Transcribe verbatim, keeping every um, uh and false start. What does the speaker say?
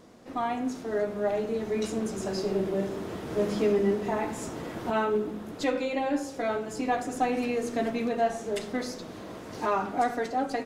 Declines for a variety of reasons associated with, with human impacts. Um, Joe Gatos from the C D O C Society is going to be with us, our first, uh, our first outside